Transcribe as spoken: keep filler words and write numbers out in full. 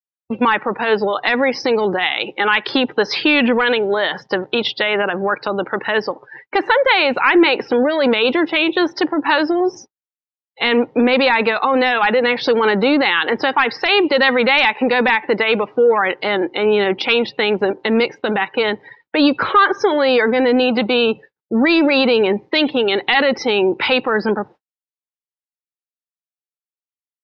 my proposal every single day, and I keep this huge running list of each day that I've worked on the proposal. Because some days I make some really major changes to proposals, and maybe I go, oh no, I didn't actually want to do that. And so if I've saved it every day, I can go back the day before and, and, and you know, change things and, and mix them back in. But you constantly are going to need to be rereading and thinking and editing papers and